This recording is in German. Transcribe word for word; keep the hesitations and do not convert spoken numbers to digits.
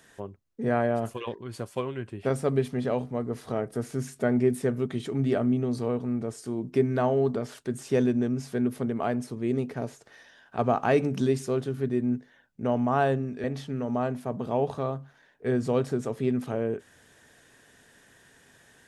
Ja, ja. Ist ja voll, ist ja voll unnötig. Das habe ich mich auch mal gefragt. Das ist, dann geht es ja wirklich um die Aminosäuren, dass du genau das Spezielle nimmst, wenn du von dem einen zu wenig hast. Aber eigentlich sollte für den normalen Menschen, normalen Verbraucher, äh, sollte es auf jeden Fall